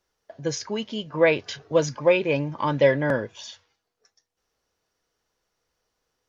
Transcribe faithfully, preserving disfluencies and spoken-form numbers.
The squeaky grate was grating on their nerves.